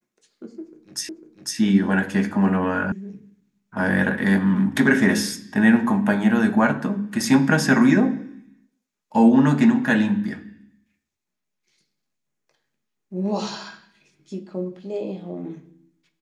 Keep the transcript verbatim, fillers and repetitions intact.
Sí, bueno, es que es como lo más... A ver, em, ¿qué prefieres? ¿Tener un compañero de cuarto que siempre hace ruido o uno que nunca limpia? ¡Wow! ¡Qué complejo!